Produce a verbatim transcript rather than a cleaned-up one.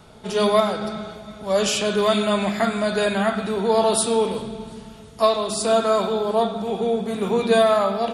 جواد وأشهد أن محمدا عبده ورسوله أرسله ربه بالهدى